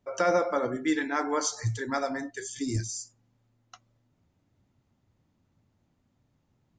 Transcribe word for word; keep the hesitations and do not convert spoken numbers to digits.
adaptada para vivir en aguas extremadamente frías.